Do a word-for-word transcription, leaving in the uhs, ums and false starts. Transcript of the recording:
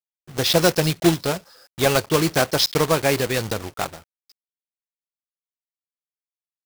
deixar de tenir culte i en l'actualitat es troba gairebé enderrocada.